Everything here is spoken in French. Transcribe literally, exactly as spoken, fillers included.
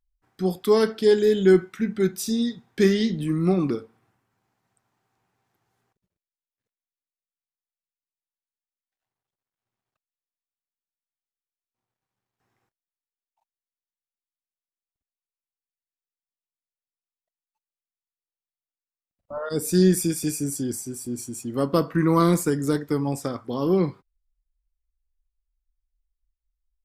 Pour toi, quel est le plus petit pays du monde? Ah, si, si, si, si, si, si, si, si, si. Va pas plus loin, c'est exactement ça. Bravo.